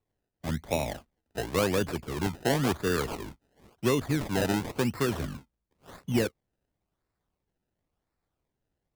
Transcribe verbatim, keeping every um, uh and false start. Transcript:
And Paul, a well-educated former Pharisee, wrote his letters from prison. Yet